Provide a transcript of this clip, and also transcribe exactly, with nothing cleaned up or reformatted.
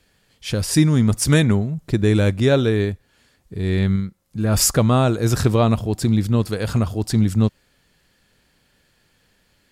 שעשינו עם עצמנו, כדי להגיע ל, להסכמה על איזה חברה אנחנו רוצים לבנות, ואיך אנחנו רוצים לבנות.